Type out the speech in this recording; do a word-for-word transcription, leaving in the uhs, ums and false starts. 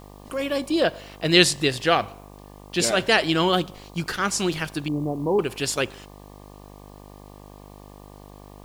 great idea. And there's there's a job. Just yeah. like that, you know, like you constantly have to be in that mode of just like